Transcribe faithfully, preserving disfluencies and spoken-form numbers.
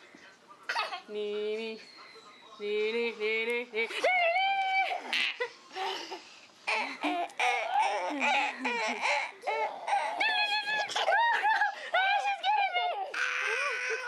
Nih nih nih nih nih nih.